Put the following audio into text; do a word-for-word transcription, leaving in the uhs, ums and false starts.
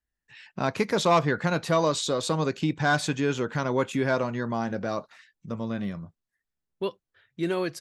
Uh, kick us off here. Kind of tell us uh, some of the key passages or kind of what you had on your mind about the millennium. Well, you know, it's